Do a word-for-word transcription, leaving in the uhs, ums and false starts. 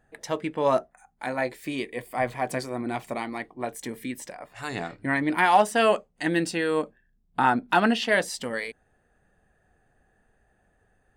tell people I like feet if I've had sex with them enough that I'm like, let's do feet stuff. Hell yeah. You know what I mean? I also am into, um, I want to share a story.